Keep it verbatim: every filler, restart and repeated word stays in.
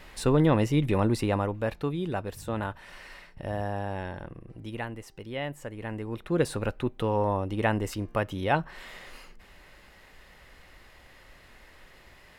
Il suo cognome è Silvio, ma lui si chiama Roberto Villa, persona eh, di grande esperienza, di grande cultura e soprattutto di grande simpatia.